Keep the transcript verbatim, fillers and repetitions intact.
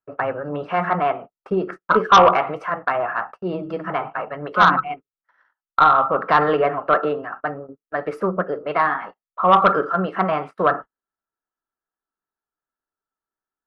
ไปมันมีแค่คะแนนที่ที่เข้าแอดมิชชั่นไปอะค่ะที่ยื่นคะแนนไปมันมีแค่คะแนนเอ่อผลการเรียนของตัวเองอะมันมันไปสู้คนอื่นไม่ได้ เพราะว่าคนอื่นเขามีคะแนนส่วน